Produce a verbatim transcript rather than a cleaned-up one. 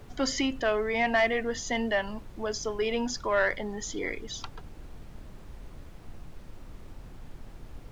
Esposito, reunited with Sinden, was the leading scorer in the series.